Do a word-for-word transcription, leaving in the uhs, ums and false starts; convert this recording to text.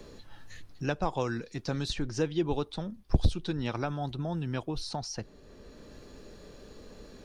La parole est à Monsieur Xavier Breton, pour soutenir l'amendement numéro cent sept.